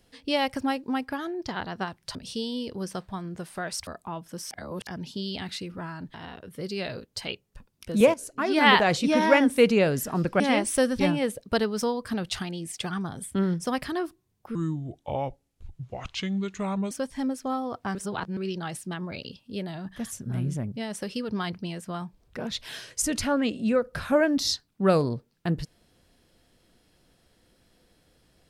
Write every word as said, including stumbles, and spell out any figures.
Yeah, because my, my granddad at that time, he was up on the first floor of the road, and he actually ran a videotape business. Yes, I yeah, remember that. You yes. could rent videos on the ground. Yeah, so the thing yeah. is, but it was all kind of Chinese dramas. Mm. So I kind of grew up watching the dramas with him as well. And so I had a really nice memory, you know. That's amazing. Um, yeah, so he would mind me as well. Gosh. So tell me, your current role and